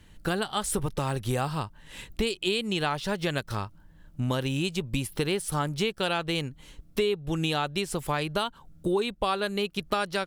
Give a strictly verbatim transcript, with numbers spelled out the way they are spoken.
कल्ल अस्पताल गेआ हा ते एह् निराशाजनक हा। मरीज बिस्तरे सांझे करा दे न ते बुनियादी सफाई दा कोई पालन नेईं कीता जा करदा ऐ।